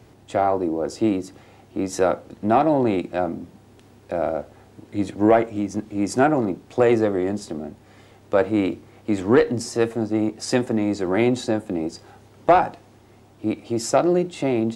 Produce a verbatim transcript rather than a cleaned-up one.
child he was. He's he's uh, not only um, uh, he's right. He's he's not only plays every instrument, but he he's written symphony, symphonies, arranged symphonies, but he he suddenly changed